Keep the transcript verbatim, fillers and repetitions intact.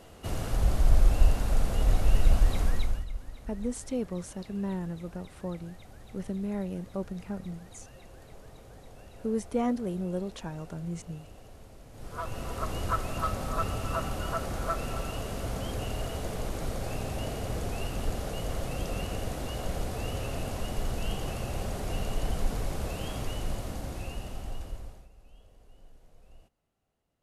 At this table sat a man of about forty, with a merry and open countenance, who was dandling a little child on his knee.